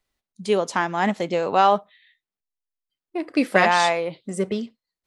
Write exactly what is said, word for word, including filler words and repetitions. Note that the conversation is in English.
do a timeline if they do it well. Yeah, it could be fresh, I, zippy.